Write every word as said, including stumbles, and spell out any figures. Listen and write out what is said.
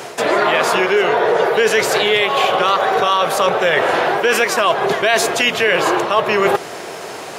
Yes, you do. physics e h dot com something. Physics Help. Best teachers help you with